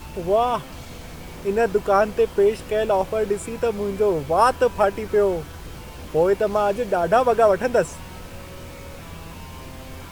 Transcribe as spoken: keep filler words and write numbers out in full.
वाह, इन दुकान ते पेश कयल ऑफर ॾिसी त मुंहिंजो वात फाटी पियो। पोइ त मां अॼु ॾाढा वॻा वठंदसि।